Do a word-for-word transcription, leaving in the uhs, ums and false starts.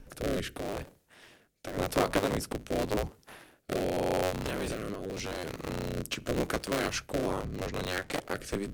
k tvojej škole, tak na tú akademickú pôdu o, mňa by zaujímalo, že či ponúka tvoja škola možno nejaké aktivity